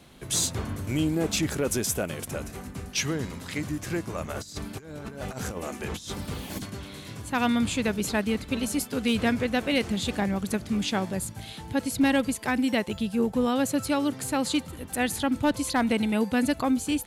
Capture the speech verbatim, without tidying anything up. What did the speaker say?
ნინა ჩიხრაძესთან ერთად ჩვენ ვხედით რეკლამას და ახალ ამბებს. საღამო მშვიდობის რადიო თბილისის სტუდიიდან პირდაპირ ეთერში განვაგრძებთ მუშაობას. ფოთის მერობის კანდიდატი გიგი უგულავა სოციალურ ქსელში წერს, რომ ფოთის რამდენიმე უბანზე კომისიის